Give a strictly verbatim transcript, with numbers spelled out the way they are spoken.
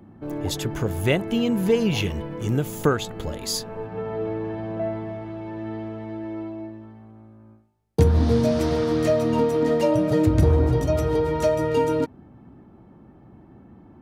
is to prevent the invasion in the first place.